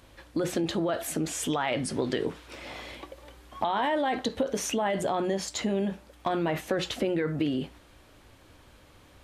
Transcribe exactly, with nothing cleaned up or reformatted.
listen to what some slides will do. I like to put the slides on this tune on my first finger B.